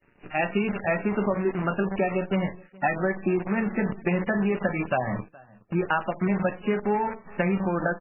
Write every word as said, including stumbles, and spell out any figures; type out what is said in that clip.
ऐसी ऐसी तो पब्लिक मतलब क्या कहते हैं, एडवर्टीजमेंट से बेहतर ये तरीका है कि आप अपने बच्चे को सही प्रोडक्ट